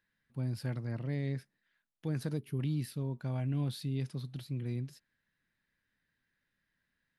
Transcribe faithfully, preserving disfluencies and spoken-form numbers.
Pueden ser de res, pueden ser de chorizo, cabanossi, estos otros ingredientes.